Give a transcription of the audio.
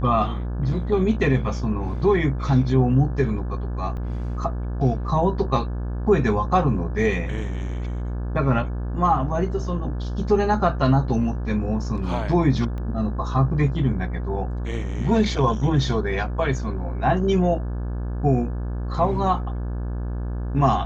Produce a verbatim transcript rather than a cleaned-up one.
は、状況を見てれば、その、どういう感情を持ってるのかとか、か、こう、顔とか声でわかるので、えだから、まあ、割とその、聞き取れなかったなと思っても、その、はい。どういう状況なのか把握できるんだけど、文章はえ文章で、やっぱりその、何にも、こう、顔が、まあ、